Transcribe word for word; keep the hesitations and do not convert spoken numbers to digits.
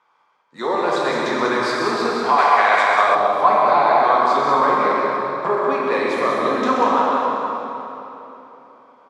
You're listening to an exclusive podcast of Fight Back on Zoomer Radio. For weekdays from noon to one.